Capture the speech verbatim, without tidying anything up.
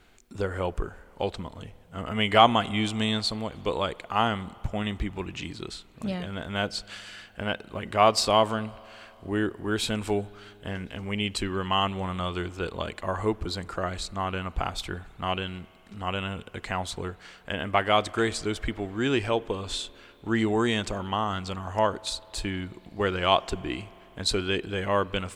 their helper, ultimately. I mean, God might use me in some way, but like I'm pointing people to Jesus. Like, yeah. And, and that's, and that, like God's sovereign. We're we're sinful, and, and we need to remind one another that like our hope is in Christ, not in a pastor, not in not in a, a counselor. And, and by God's grace, those people really help us reorient our minds and our hearts to where they ought to be. And so they, they are benefit.